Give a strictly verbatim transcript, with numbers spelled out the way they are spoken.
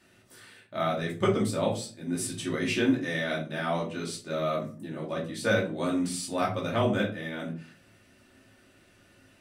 Uh, they've put themselves in this situation, and now just, uh, you know, like you said, one slap of the helmet and